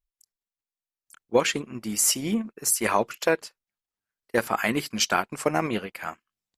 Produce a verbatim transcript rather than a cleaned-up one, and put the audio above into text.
Washington D C ist die Hauptstadt der Vereinigten Staaten von Amerika.